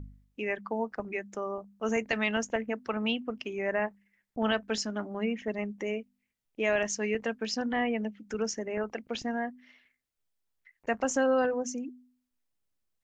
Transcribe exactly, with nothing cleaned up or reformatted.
y ver cómo cambió todo. O sea, y también nostalgia por mí, porque yo era una persona muy diferente y ahora soy otra persona y en el futuro seré otra persona. ¿Te ha pasado algo así?